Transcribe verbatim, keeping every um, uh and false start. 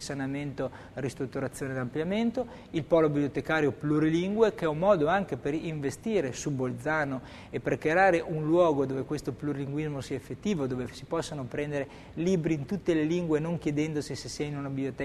risanamento, ristrutturazione ed ampliamento, il polo bibliotecario plurilingue, che è un modo anche per investire su Bolzano e per creare un luogo dove questo plurilinguismo sia effettivo, dove si possano prendere libri in tutte le lingue non chiedendosi se sei in una biblioteca